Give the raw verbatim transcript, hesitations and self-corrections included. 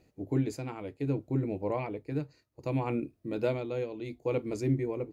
وكل سنة على كده وكل مباراة على كده، فطبعا ما ده لا يليق ولا بمازيمبي ولا